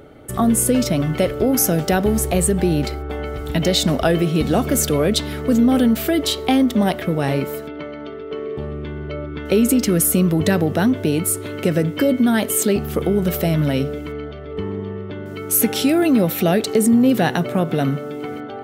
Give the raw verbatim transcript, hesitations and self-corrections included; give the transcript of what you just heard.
on seating that also doubles as a bed. Additional overhead locker storage with modern fridge and microwave. Easy to assemble double bunk beds give a good night's sleep for all the family. Securing your float is never a problem.